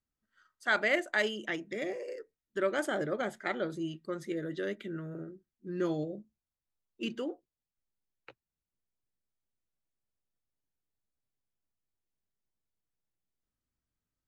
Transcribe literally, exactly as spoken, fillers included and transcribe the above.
¿Sabes? Hay, hay de drogas a drogas, Carlos, y considero yo de que no, no. ¿Y tú?